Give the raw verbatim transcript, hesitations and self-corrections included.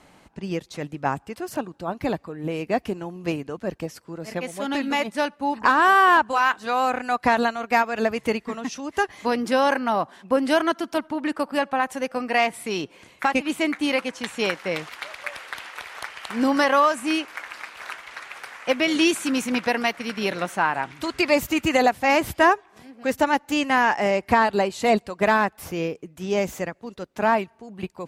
aprirci al dibattito. Saluto anche la collega che non vedo perché è scuro, perché siamo sono molto in illumi- mezzo al pubblico. Ah, buongiorno Carla Norgauer, l'avete riconosciuta? Buongiorno, buongiorno a tutto il pubblico qui al Palazzo dei Congressi. Fatevi che... sentire che ci siete. Numerosi e bellissimi, se mi permetti di dirlo, Sara. Tutti vestiti della festa. Questa mattina eh, Carla hai scelto, grazie, di essere appunto tra il pubblico